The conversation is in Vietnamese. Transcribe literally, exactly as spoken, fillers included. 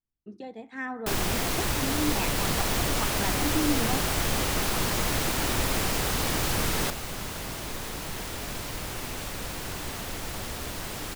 Chơi thể thao rồi thì thích nghe nhạc hoặc là xem phim gì hông?